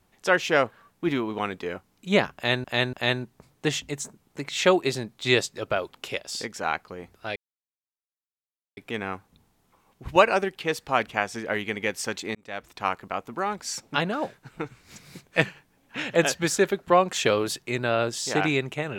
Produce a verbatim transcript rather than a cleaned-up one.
It's our show. We do what we want to do. Yeah, and and and the sh- it's the show isn't just about Kiss. Exactly. Like, you know, what other Kiss podcasts are you going to get such in-depth talk about the Bronx? I know. and, and specific Bronx shows in a city yeah. in Canada.